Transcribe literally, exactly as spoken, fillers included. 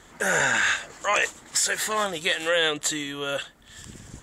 Ah, right, so finally getting round to uh,